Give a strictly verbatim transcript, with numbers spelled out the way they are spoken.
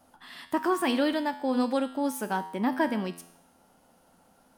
高尾山いろいろなこう登るコースがあって、中でも一